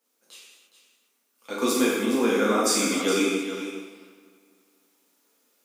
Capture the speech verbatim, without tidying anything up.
Ako sme v minulej relácii videli,